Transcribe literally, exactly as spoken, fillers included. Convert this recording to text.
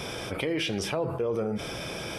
applications help build an